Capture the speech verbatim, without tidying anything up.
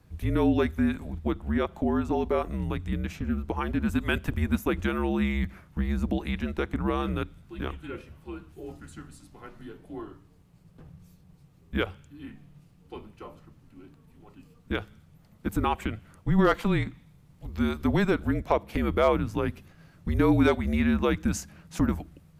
Do you know, like, the what Ryuk Core is all about and, like, the initiatives behind it? Is it meant to be this, like, generally reusable agent that could run? That, like, yeah. You could actually put all of your services behind Ryuk Core. Yeah. You plug the JavaScript into it if you wanted. Yeah. It's an option. We were actually, the, the way that Ringpop came about is, like, we know that we needed, like, this sort of